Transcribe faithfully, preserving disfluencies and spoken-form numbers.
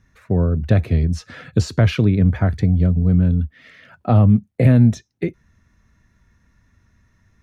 for decades, especially impacting young women. Um, and it,